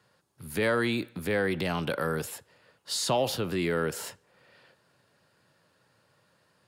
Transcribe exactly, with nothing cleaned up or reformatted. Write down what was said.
Very, very down to earth, salt of the earth.